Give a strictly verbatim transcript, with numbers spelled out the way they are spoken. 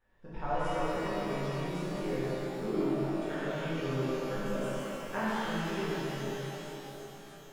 The palace welcomed the king to his theater, who, turning angrily to the princess, asked him to leave.